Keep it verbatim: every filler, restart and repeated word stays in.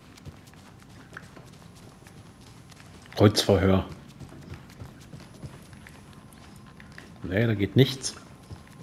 Kreuzverhör. Nee, da geht nichts.